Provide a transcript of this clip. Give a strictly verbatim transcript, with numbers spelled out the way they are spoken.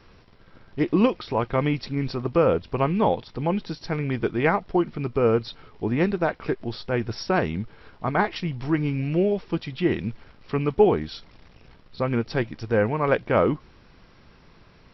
It looks like I'm eating into the birds, but I'm not. The monitor's telling me that the out point from the birds, or the end of that clip, will stay the same. I'm actually bringing more footage in from the boys. So I'm going to take it to there, and when I let go,